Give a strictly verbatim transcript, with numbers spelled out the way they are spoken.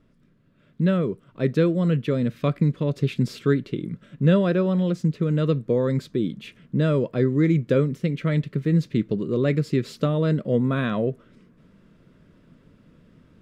No, I don't want to join a fucking politician's street team. No, I don't want to listen to another boring speech. No, I really don't think trying to convince people that the legacy of Stalin or Mao